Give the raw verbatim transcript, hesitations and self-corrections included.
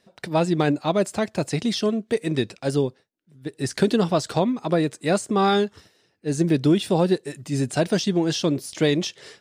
quasi meinen Arbeitstag tatsächlich schon beendet. Also es könnte noch was kommen, aber jetzt erstmal sind wir durch für heute. Diese Zeitverschiebung ist schon strange,